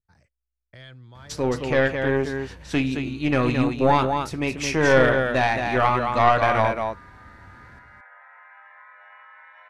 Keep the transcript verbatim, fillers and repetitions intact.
slower characters, characters. So, you, so you, you know, you, you want, want to make, to make sure that, that you're on guard at all